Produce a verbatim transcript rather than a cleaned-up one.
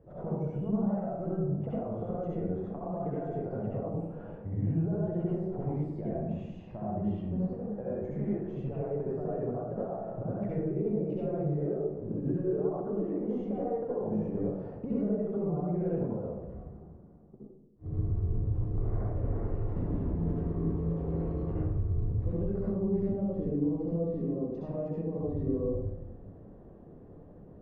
Sporcusunun hayatını kabusa çevirdi. Ama gerçekten kabus. Yüzlerce kez polis gelmiş kardeşimiz. Evet, çünkü şikayet vesaire, hatta ben köydeydim iki ay diyor. Üzülüyorum. Hakkında sürekli şikayetler olmuş diyor. Bir garip durum var. Bir görelim bakalım. Fabrika kabuğu falan atıyor, yumurta atıyor, çay çöp atıyor.